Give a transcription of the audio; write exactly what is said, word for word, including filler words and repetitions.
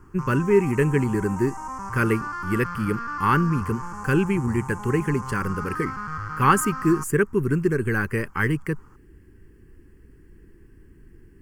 பல்வேறு இடங்களிலிருந்து கலை, இலக்கியம், ஆன்மீகம், கல்வி உள்ளிட்ட துறைகளைச் சார்ந்தவர்கள் காசிக்கு சிறப்பு விருந்தினர்களாக அழைக்க